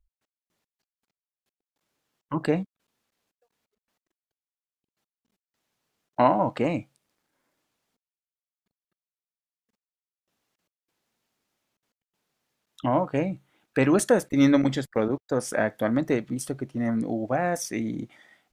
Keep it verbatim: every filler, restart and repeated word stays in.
Ok. Oh, ok. Oh, ok. Perú está teniendo muchos productos actualmente. He visto que tienen uvas y